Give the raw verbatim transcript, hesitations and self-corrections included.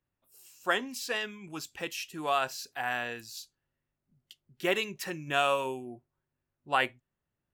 Friendsym was pitched to us as getting to know, like,